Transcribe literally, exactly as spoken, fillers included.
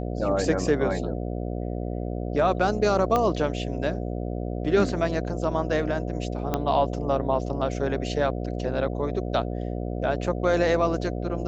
Yüksek Aynen, seviyorsun. aynen. Ya ben bir araba alacağım şimdi. Hı, Biliyorsun ben yakın zamanda evlendim işte hanımla altınlar altınlar şöyle bir şey yaptık kenara koyduk da. Ya çok böyle ev alacak durumda